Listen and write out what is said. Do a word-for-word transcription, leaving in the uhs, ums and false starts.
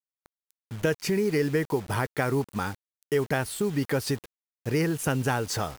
दक्षिणी रेलवेको भागका रूपमा एउटा सुविकसित रेल सञ्जाल छ।